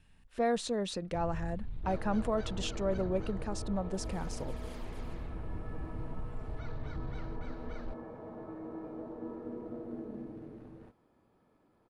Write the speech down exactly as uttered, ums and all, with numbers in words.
"Fair sir," said Galahad, "I come for to destroy the wicked custom of this castle."